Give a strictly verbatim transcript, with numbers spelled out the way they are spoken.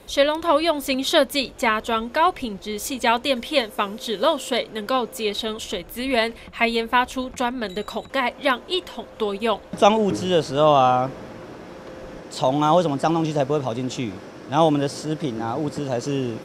水龙头用心设计，加装高品质矽胶垫片，防止漏水，能够节省水资源，还研发出专门的孔盖，让一桶多用。装物资的时候啊，虫啊或什么脏东西才不会跑进去，然后我们的食品啊物资才是